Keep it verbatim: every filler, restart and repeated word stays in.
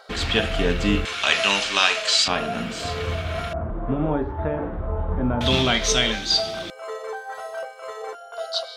Shakespeare qui a dit I don't like silence. Momo is scared and I don't like silence.